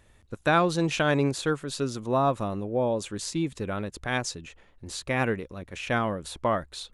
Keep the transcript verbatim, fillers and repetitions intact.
The thousand shining surfaces of lava on the walls received it on its passage and scattered it like a shower of sparks.